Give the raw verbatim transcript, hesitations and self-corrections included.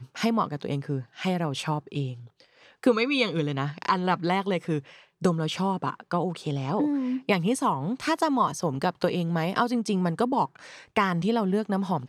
ให้เหมาะกับตัวเองคือให้เราชอบเองคือไม่มีอย่างอื่นเลยนะอันดับแรกเลยคือดมแล้วชอบอ่ะก็โอเคแล้วอย่างที่สองถ้าจะเหมาะสมกับตัวเองไหมเอาจริงๆมันก็บอกการที่เราเลือกน้ำหอม